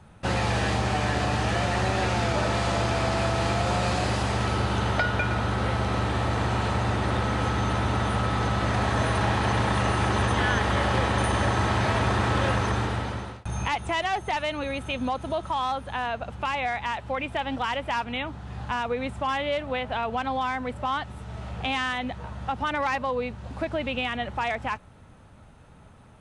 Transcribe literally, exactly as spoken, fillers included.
At ten oh seven, we received multiple calls of fire at forty-seven Gladys Avenue. Uh, we responded with a one alarm response, and upon arrival, we quickly began a fire attack.